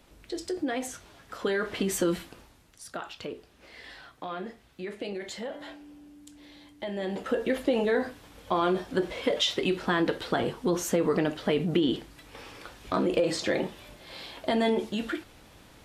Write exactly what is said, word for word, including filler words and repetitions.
just a nice clear piece of Scotch tape on your fingertip, and then put your finger on the pitch that you plan to play. We'll say we're going to play B on the A string, and then you